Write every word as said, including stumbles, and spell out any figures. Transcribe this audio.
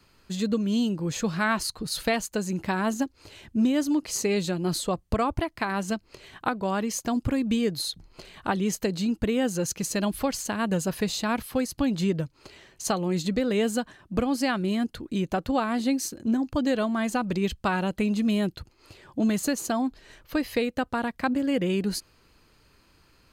de domingo, churrascos, festas em casa, mesmo que seja na sua própria casa, agora estão proibidos. A lista de empresas que serão forçadas a fechar foi expandida. Salões de beleza, bronzeamento e tatuagens não poderão mais abrir para atendimento. Uma exceção foi feita para cabeleireiros